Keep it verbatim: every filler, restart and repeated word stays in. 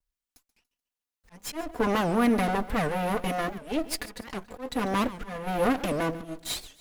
Achiel kuom ang'wen ndalo prariyo e nam ng'ich kata e kwota mar prariyo e nam ng'ich.